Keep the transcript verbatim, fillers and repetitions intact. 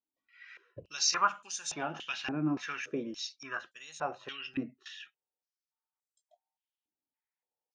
Les seves possessions passaren als seus fills i després als seus néts.